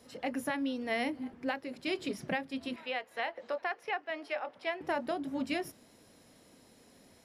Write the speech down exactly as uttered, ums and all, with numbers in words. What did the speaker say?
egzaminy dla tych dzieci, sprawdzić ich wiedzę. Dotacja będzie obcięta do dwudziestu